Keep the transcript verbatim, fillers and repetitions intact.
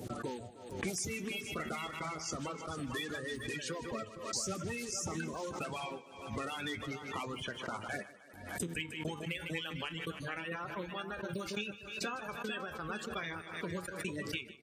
किसी भी प्रकार का समर्थन दे रहे देशों पर सभी संभव दबाव बढ़ाने की आवश्यकता है। सुप्रीम कोर्ट ने अनिल अंबानी को ठहराया अवमानना का दोषी, चार हफ्ते में पैसा न चुकाया तो हो सकती है जेल।